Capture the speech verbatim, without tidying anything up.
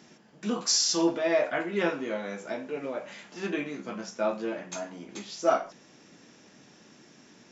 looks so bad. I really have to be honest. I don't know what. They're just doing it for nostalgia and money, which sucks.